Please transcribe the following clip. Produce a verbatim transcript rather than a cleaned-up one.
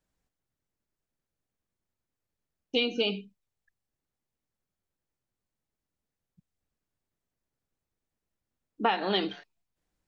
Sim, sim. Bah, não lembro.